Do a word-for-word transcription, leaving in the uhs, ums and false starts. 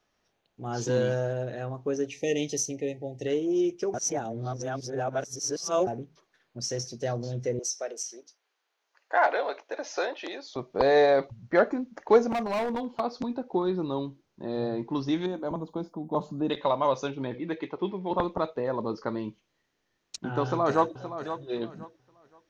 Mas uh, é uma coisa diferente, assim, que eu encontrei e que eu... Assim, um legal para assistir, sabe? Não sei se tu tem algum interesse parecido. Caramba, que interessante isso. É, pior que coisa manual eu não faço muita coisa, não. É, inclusive, é uma das coisas que eu gosto de reclamar bastante na minha vida, que tá tudo voltado pra tela, basicamente. Então, ah, sei lá, eu jogo, sei lá, eu jogo, eu jogo,